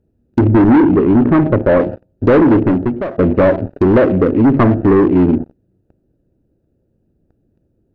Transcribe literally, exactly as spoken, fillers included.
If we need the income support, then we can pick up a job to let the income flow in.